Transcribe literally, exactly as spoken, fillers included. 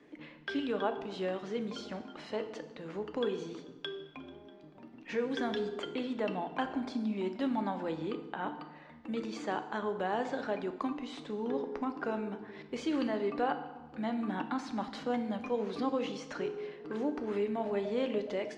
qu'il y aura plusieurs émissions faites de vos poésies. Je vous invite évidemment à continuer de m'en envoyer à melissa arobase radio campus tour point com. Et si vous n'avez pas même un smartphone pour vous enregistrer, vous pouvez m'envoyer le texte